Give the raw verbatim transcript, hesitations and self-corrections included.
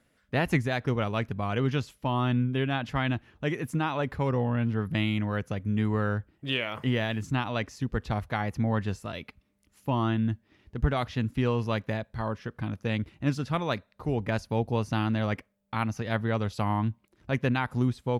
That's exactly what I liked about it. It was just fun. They're not trying to, like, it's not like Code Orange or Vayne where it's like newer. Yeah. Yeah, and it's not like super tough guy. It's more just like fun. The production feels like that Power Trip kind of thing. And there's a ton of like cool guest vocalists on there. Like honestly, every other song. Like the Knock Loose vocal